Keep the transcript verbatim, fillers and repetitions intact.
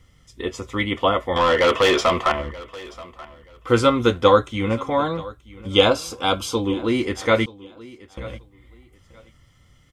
It's a three D platformer. I gotta play it sometime. Prism the Dark Unicorn? Yes, absolutely. It's got a...